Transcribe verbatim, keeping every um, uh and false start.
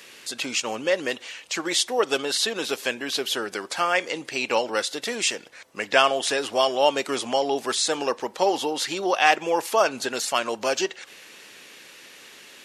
constitutional amendment to restore them as soon as offenders have served their time and paid all restitution. McDonald says while lawmakers mull over similar proposals, he will add more funds in his final budget.